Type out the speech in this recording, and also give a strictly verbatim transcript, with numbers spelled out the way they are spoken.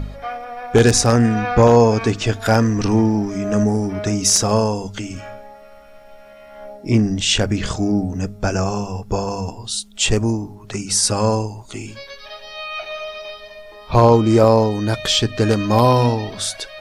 برسان باده که غم روی نمود ای ساقی، این شبیخون بلا باز چه بود ای ساقی. حالیا نقش دل ماست